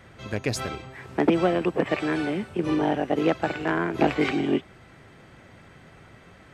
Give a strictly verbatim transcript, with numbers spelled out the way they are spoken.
d'aquesta nit. Em dic Guadalupe Fernández i m'agradaria parlar dels disminuïts.